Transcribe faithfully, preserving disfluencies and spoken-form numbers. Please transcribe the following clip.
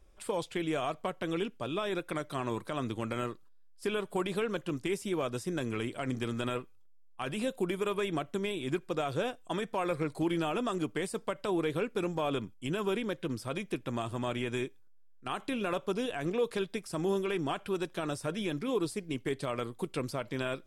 Australia ஆர்ப்பாட்டங்களில் பல்லாயிரக்கணக்கானோர் கலந்து கொண்டனர். சிலர் கொடிகள் மற்றும் தேசியவாத சின்னங்களை அணிந்திருந்தனர். அதிக குடிவரவை மட்டுமே எதிர்ப்பதாக அமைப்பாளர்கள் கூறினாலும் அங்கு பேசப்பட்ட உரைகள் பெரும்பாலும் இனவரி மற்றும் சதித்திட்டமாக மாறியது. நாட்டில் நடப்பது ஆங்கிலோ கெல்டிக் சமூகங்களை மாற்றுவதற்கான சதி என்று ஒரு சிட்னி பேச்சாளர் குற்றம் சாட்டினார்.